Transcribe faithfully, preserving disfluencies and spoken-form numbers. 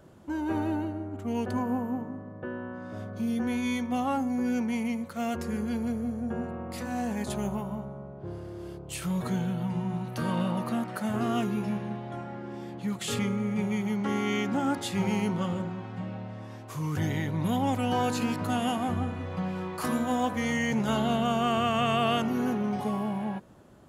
으로도 이미 마음이 가득해져 조금 더 가까이 욕심이 나지만 우리 멀어질까 겁이 나는 것